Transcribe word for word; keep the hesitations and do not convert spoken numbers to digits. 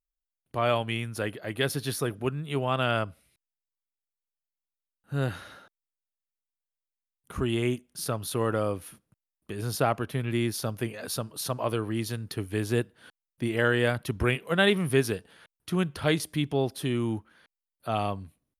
By all means, I I guess it's just like, wouldn't you wanna create some sort of business opportunities, something uh, some some other reason to visit the area to bring or not even visit, to entice people to, um